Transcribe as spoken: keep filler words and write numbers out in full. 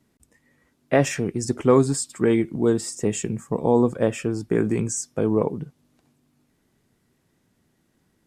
Esher is the closest railway station for all of Esher's buildings by road.